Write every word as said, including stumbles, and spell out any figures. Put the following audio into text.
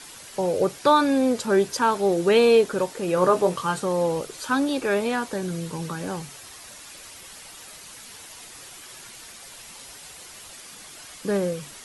어, 어떤 절차고 왜 그렇게 여러 번 가서 상의를 해야 되는 건가요? 네.